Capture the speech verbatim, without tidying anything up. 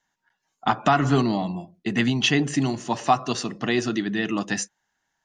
Apparve un uomo, e De Vincenzi non fu affatto sorpreso di vederlo a testa